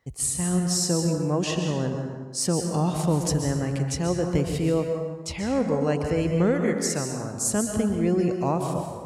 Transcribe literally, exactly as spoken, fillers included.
It sounds so emotional and so awful to them. I can tell that they feel terrible, like they murdered someone, something really awful.